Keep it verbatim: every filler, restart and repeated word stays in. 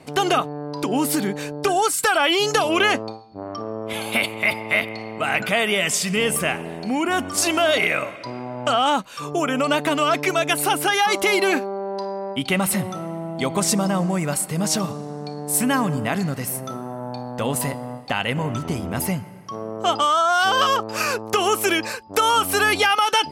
ったんだ。どうする？どうしたらいいんだ俺。へへへ、わかりゃしねえさ。もらっちまえよ。ああ、俺の中の悪魔がささやいている。いけません。よこしまな思いは捨てましょう。素直になるのです。どうせ誰も見ていません。ああ、どうするどうする山田